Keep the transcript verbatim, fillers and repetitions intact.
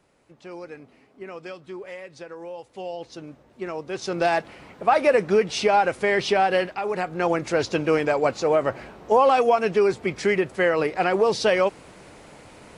to it, and you know they'll do ads that are all false and you know this and that. If I get a good shot, a fair shot at it, I would have no interest in doing that whatsoever. All I want to do is be treated fairly, and I will say